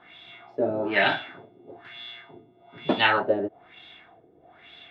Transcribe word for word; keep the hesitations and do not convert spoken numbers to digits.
So yeah, now that that